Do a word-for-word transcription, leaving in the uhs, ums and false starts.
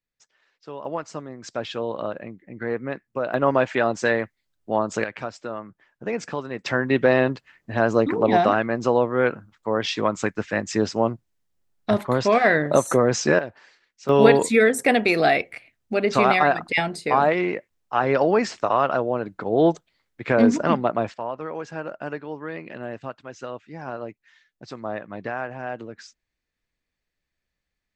So I want something special, uh, en- engravement, but I know my fiance wants like a custom. I think it's called an eternity band. It has like Oh little yeah, diamonds all over it. Of course, she wants like the fanciest one. Of of course, of course. course, yeah. What's So, yours going to be like? What did so you narrow I, I, it down to? I, I always thought I wanted gold because I don't know, hmm my, my father always had a, had a gold ring, and I thought to myself, yeah, like that's what my my dad had. It looks